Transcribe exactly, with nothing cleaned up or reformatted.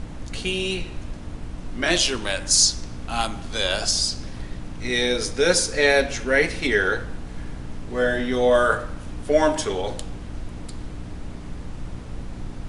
key measurements on this is this edge right here where your form tool